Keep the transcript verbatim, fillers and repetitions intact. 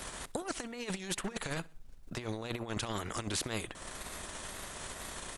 Or they may have used wicker, the young lady went on, undismayed.